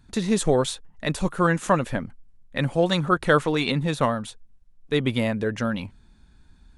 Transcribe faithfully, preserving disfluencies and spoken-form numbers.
mounted his horse and took her in front of him, and holding her carefully in his arms, they began their journey.